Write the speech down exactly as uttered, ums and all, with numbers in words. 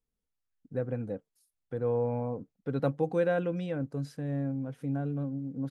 de aprender. Pero, pero tampoco era lo mío, entonces al final no, no